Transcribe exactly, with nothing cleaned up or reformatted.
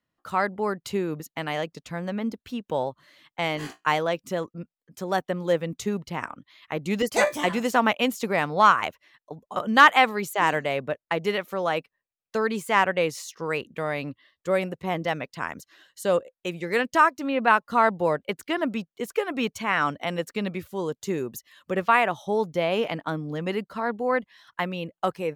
cardboard tubes and I like to turn them into people, and I like to to let them live in Tube Town. I do this Tube I do this on my Instagram live. Not every Saturday, but I did it for like thirty Saturdays straight during during the pandemic times. So if you're going to talk to me about cardboard, it's going to be it's going to be a town and it's going to be full of tubes. But if I had a whole day and unlimited cardboard, I mean, okay,